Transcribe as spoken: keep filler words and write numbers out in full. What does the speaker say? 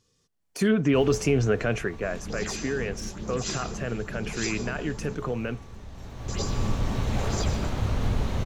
Two of the oldest teams in the country, guys, by experience. Both top ten in the country. Not your typical Memphis.